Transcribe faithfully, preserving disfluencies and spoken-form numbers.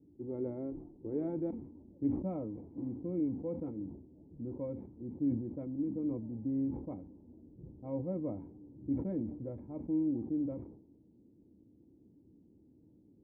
Well, iftar is so important because it is the termination of the day's fast. However, events that happen within that